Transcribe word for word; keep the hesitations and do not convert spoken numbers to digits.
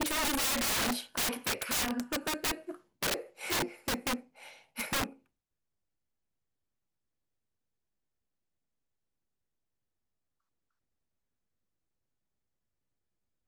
Então, de verdade, ai que pecado.